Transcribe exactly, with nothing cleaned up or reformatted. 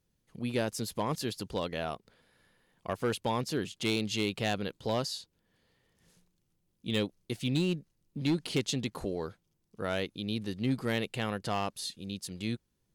we got some sponsors to plug out. Our first sponsor is J and J Cabinet Plus. You know, if you need new kitchen decor, right, you need the new granite countertops, you need some new